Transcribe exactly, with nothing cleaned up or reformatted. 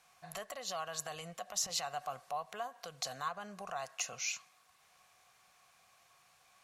De tres hores de lenta passejada pel poble, tots anaven borratxos.